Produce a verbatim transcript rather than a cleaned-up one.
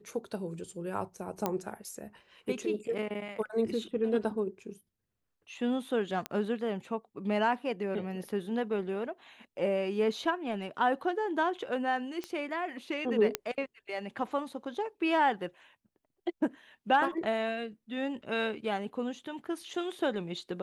çok daha ucuz oluyor, hatta tam tersi. E Peki çünkü e, oranın kültüründe şunu daha ucuz. şunu soracağım. Özür dilerim. Çok merak ediyorum. Hani sözünü de bölüyorum. E, yaşam yani alkolden daha çok önemli şeyler Hı şeydir. hı. Evdir. Yani kafanı sokacak bir yerdir. Ben Ben e, dün e, yani konuştuğum kız şunu söylemişti.